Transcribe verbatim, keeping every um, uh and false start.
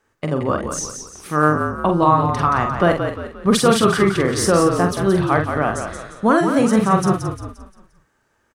in the woods for a long time, but we're social creatures, so that's really hard for us. One of the things I found so